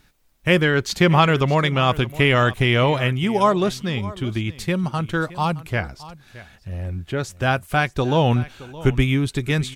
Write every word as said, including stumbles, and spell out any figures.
Hey there, it's Tim Hunter, the Morning Mouth at K R K O, and you are listening to the Tim Hunter Oddcast. And just that fact alone could be used against